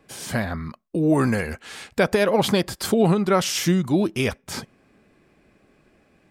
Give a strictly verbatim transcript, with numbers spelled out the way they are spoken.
fem år nu. Detta är avsnitt tvåhundratjugoett.